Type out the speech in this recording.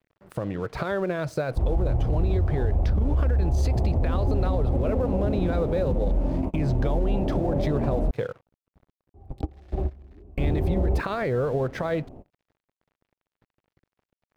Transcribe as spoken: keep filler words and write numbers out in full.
from your retirement assets over that twenty year period, two hundred sixty thousand dollars, whatever money you have available, is going towards your health care. And if you retire or try